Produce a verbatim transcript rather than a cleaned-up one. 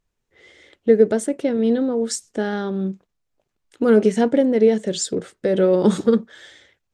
Lo que pasa es que a mí no me gusta, mm, bueno, quizá aprendería a hacer surf, pero